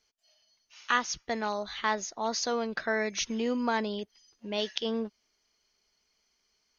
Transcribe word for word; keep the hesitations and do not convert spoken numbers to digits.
Aspinall has also encouraged new money making ventures.